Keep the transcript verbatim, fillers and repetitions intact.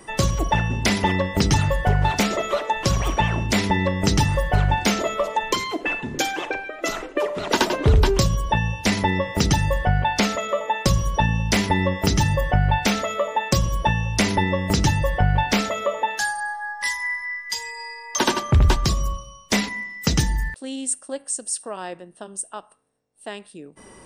Please click subscribe and thumbs up. Thank you.